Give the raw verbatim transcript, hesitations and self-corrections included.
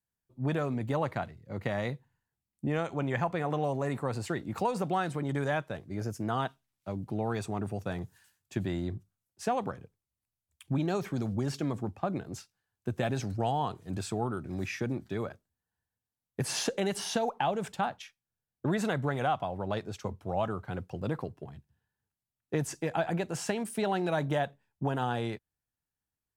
Widow McGillicuddy, okay? You know, when you're helping a little old lady cross the street, you close the blinds when you do that thing because it's not a glorious, wonderful thing to be celebrated. We know through the wisdom of repugnance that that is wrong and disordered and we shouldn't do it. It's, and it's so out of touch. The reason I bring it up, I'll relate this to a broader kind of political point. It's, I, I get the same feeling that I get when I